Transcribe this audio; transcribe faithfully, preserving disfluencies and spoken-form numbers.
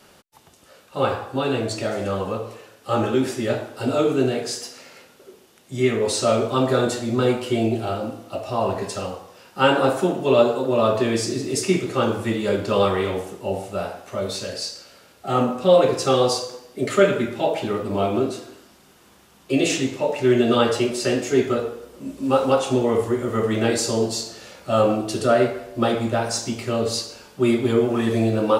Hi, my name's Gary Narver. I'm a luthier, and over the next year or so I'm going to be making um, a parlour guitar. And I thought what I what I'll do is, is, is keep a kind of video diary of, of that process. Um, parlour guitars, incredibly popular at the moment. Initially popular in the nineteenth century, but much more of, of a renaissance um, today. Maybe that's because we, we're all living in a